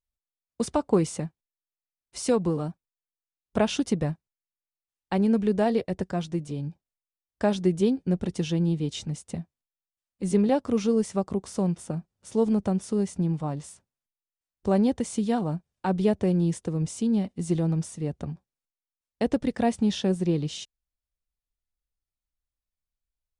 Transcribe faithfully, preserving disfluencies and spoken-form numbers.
Успокойся. Все было. Прошу тебя. Они наблюдали это каждый день. Каждый день на протяжении вечности. Земля кружилась вокруг Солнца, словно танцуя с ним вальс. Планета сияла, объятая неистовым сине-зеленым светом. Это прекраснейшее зрелище.